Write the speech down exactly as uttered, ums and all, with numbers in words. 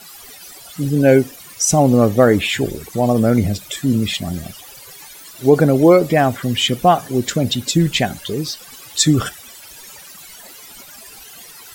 even though some of them are very short. One of them only has two Mishnayot. We're going to work down from Shabbat with twenty-two chapters to